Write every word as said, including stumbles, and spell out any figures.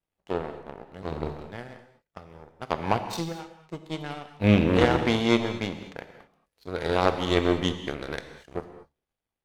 となんかね、あのなんか町屋的な Airbnb みたいな、その Airbnb っていうんだね。